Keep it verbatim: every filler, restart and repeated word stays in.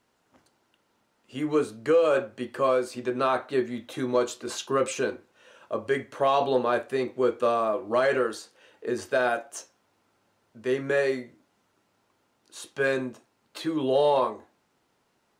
He was good because he did not give you too much description. A big problem, I think, with uh, writers is that they may spend too long